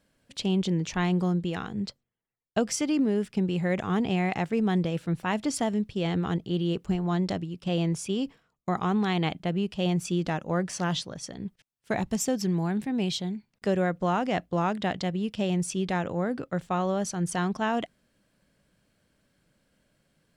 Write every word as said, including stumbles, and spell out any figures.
change in the Triangle and beyond. Oak City Move can be heard on air every Monday from five to seven p.m. on eighty-eight point one W K N C or online at W K N C dot org slash listen. For episodes and more information, go to our blog at blog dot W K N C dot org or follow us on SoundCloud.